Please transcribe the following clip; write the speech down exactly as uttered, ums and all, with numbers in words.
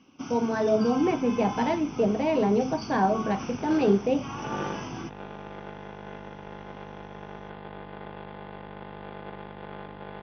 como a los dos meses, ya para diciembre del año pasado prácticamente,